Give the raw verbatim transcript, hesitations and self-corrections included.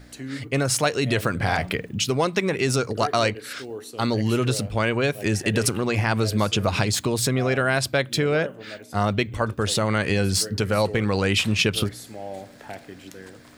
in a slightly different package. The one thing that is a, like I'm a little disappointed with is it doesn't really have as much of a high school simulator aspect to it. Uh, a big part of Persona is developing relationships with small package there.